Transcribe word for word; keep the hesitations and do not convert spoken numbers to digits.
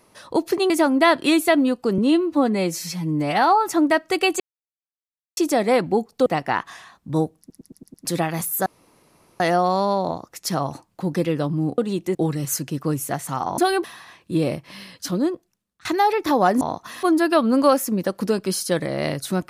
오프닝 정답 일삼육구 님 보내주셨네요. 정답 뜨개질 시절에 목도다가 목 줄 알았어요. 그쵸. 고개를 너무 오리듯 오래 숙이고 있어서. 저는, 예, 저는 하나를 다 완성 본 적이 없는 것 같습니다. 고등학교 시절에. 중학교